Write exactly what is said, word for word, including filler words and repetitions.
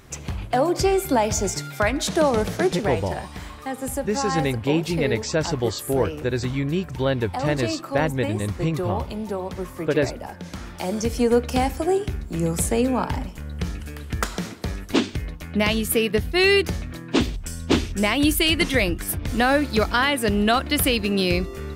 L G's latest French door refrigerator has a surprise. This is an engaging and accessible sport that is a unique blend of tennis, badminton and ping pong. Indoor refrigerator. But as and if you look carefully, you'll see why. Now you see the food, now you see the drinks. No, your eyes are not deceiving you.